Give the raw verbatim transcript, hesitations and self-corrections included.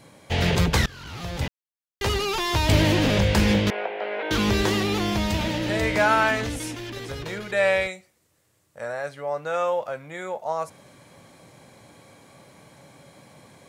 Hey guys, it's a new day, and as you all know, a new awesome